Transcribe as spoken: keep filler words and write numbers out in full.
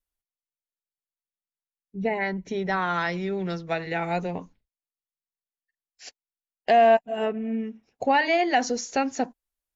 venti, dai, uno sbagliato. Ehm, qual è la sostanza?